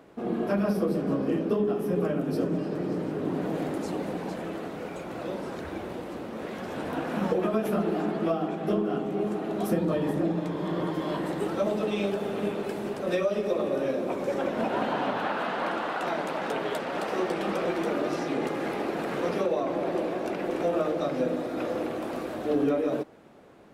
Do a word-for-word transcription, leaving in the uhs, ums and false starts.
高橋投手にとってどんな先輩なんでしょう。岡林さんはどんな先輩ですか。本当に粘りっ子なので、はい、すごくみんなできてますし、今日はホームラン打ったんで、もうやりや。